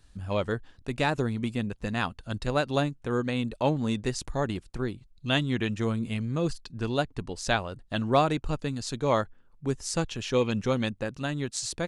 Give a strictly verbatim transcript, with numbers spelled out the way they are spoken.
However, the gathering began to thin out, until at length there remained only this party of three, Lanyard enjoying a most delectable salad, and Roddy puffing a cigar with such a show of enjoyment that Lanyard suspected